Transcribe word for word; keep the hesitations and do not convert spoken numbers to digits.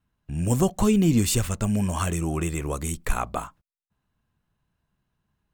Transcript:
Muthoko-inĩ irio cia bata mũno harĩ rũrĩrĩ rwa Gĩikamba.